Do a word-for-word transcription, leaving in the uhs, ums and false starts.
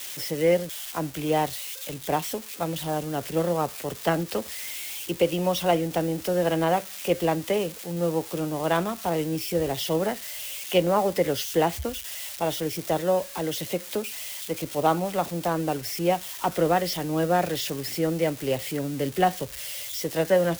proceder a ampliar el plazo, vamos a dar una prórroga por tanto y pedimos al Ayuntamiento de Granada que plantee un nuevo cronograma para el inicio de las obras, que no agote los plazos para solicitarlo a los efectos de que podamos, la Junta de Andalucía, aprobar esa nueva resolución de ampliación del plazo. Se trata de una